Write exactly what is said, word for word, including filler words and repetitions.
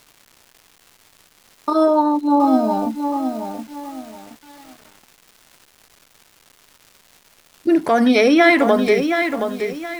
어, 그러니까 아니 에이아이로 만들,